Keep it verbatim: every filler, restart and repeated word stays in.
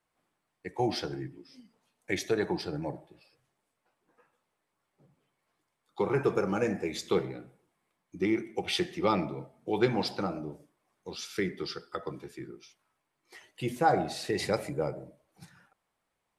é cousa de vivos. A historia é cousa de mortos. Co reto permanente a historia de ir obxectivando ou demostrando os feitos acontecidos. Quizáis sexa a cidade